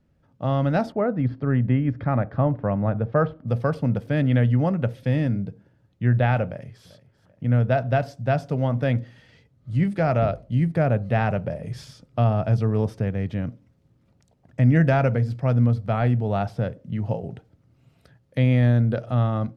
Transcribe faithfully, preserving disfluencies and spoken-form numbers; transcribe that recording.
Um, and that's where these three Ds kind of come from. Like the first, the first one, defend. You know, you want to defend your database. You know, that that's that's the one thing. You've got a you've got a database uh, as a real estate agent, and your database is probably the most valuable asset you hold. And um,